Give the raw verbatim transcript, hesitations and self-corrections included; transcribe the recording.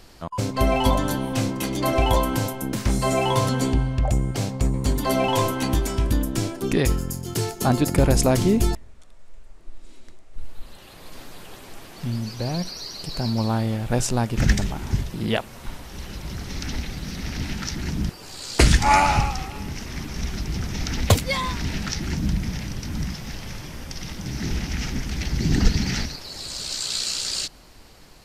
Oke, lanjut ke rest lagi. Ini back, kita mulai rest lagi teman-teman. Yap.